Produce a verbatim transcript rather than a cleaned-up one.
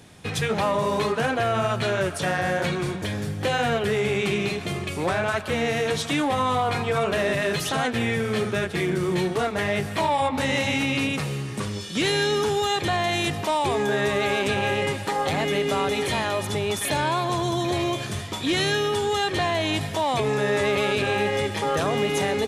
To hold another tenderly. When I kissed you on your lips, I knew that you were made for me. You were made for me. Everybody tells me so. You were made for me. Don't pretend